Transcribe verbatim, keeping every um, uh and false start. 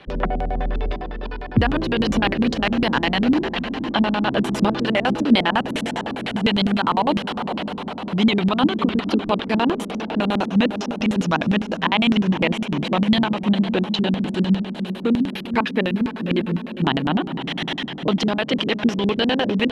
Damit wird der Tag betrachtet ein. Es ist heute der erste März. Wir nehmen auf, wie immer, Korrektur Podcast mit, dieses Mal mit einigen Gästen von mir auf meinem Bildschirm sind fünf Kaffee neben meiner. Und die heutige Episode wird